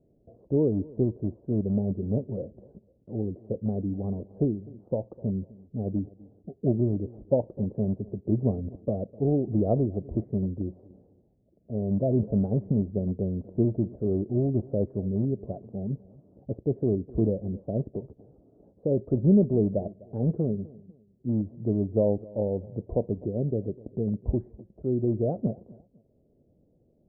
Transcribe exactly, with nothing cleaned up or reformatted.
stories filters through the major networks, all except maybe one or two, Fox and maybe, well, really just Fox in terms of the big ones, but all the others are pushing this, and that information is then being filtered through all the social media platforms, especially Twitter and Facebook. So presumably that anchoring is the result of the propaganda that's being pushed through these outlets.